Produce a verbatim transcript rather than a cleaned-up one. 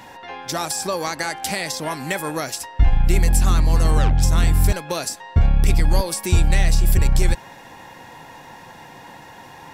Drive slow, I got cash, so I'm never rushed. Demon time on the ropes, I ain't finna bust. Pick and roll, Steve Nash, he finna give it.